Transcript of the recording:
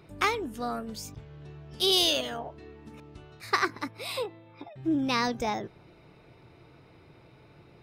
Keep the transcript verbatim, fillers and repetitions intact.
and worms. Ew. Now tell,